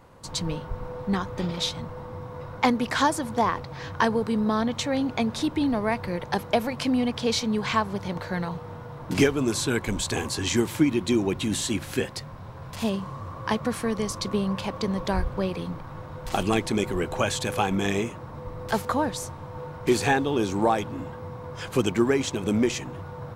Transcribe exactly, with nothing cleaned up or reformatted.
to me, not the mission. And because of that, I will be monitoring and keeping a record of every communication you have with him, Colonel. Given the circumstances, you're free to do what you see fit. Hey, I prefer this to being kept in the dark waiting. I'd like to make a request, if I may. Of course. His handle is Raiden. For the duration of the mission,